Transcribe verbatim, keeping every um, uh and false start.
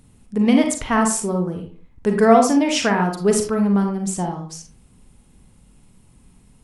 The minutes passed slowly, the girls in their shrouds whispering among themselves.